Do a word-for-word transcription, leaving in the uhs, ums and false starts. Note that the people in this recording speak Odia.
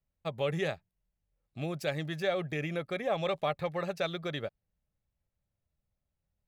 ବଢ଼ିଆ! ମୁଁ ଚାହିଁବି ଯେ ଆଉ ଡେରି ନକରି ଆମର ପାଠପଢ଼ା ଚାଲୁ କରିବା ।